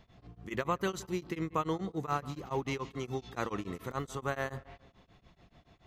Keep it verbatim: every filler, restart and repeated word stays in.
Vydavatelství Tympanum uvádí audioknihu Karolíny Francové